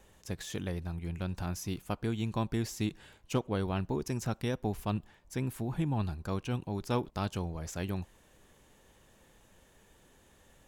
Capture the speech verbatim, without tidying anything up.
直雪梨能源論壇時發表演講表示，作為環保政策嘅一部分，政府希望能夠將澳洲打造為使用